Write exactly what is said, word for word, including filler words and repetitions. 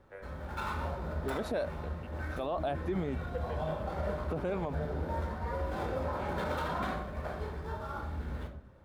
يا باشا خلاص اعتمد. تمام